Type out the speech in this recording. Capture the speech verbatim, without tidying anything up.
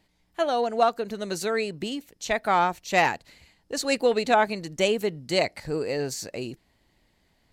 Hello and welcome to the Missouri Beef Checkoff Chat. This week we'll be talking to David Dick, who is a